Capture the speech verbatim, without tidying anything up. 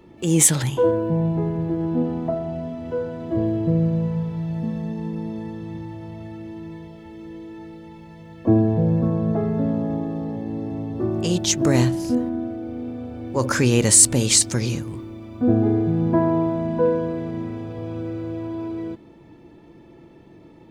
easily. Each breath will create a space for you.